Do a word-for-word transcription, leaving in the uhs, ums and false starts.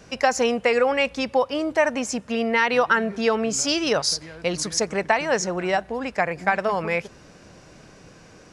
Se integró un equipo interdisciplinario antihomicidios. El subsecretario de Seguridad Pública, Ricardo Mejía,